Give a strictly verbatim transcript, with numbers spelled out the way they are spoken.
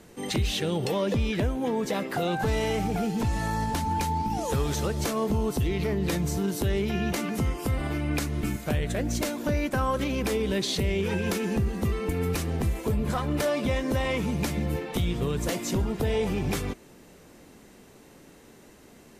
只剩我一人无家可归。都说酒不醉人人自醉，百转千回到底为了谁？滚烫的眼泪滴落在酒杯。